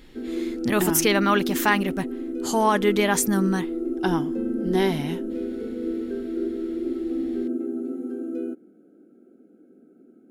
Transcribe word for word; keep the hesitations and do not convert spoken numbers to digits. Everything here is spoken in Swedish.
När du har ja. fått skriva med olika fangrupper. Har du deras nummer? Ja, nej.